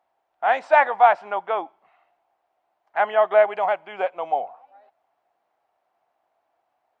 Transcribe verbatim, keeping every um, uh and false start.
I ain't sacrificing no goat. How many of y'all glad we don't have to do that no more?